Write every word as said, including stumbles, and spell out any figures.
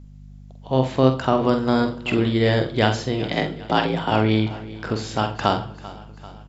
Orfeur Cavenagh Juliana Yasin and Bilahari Kausikan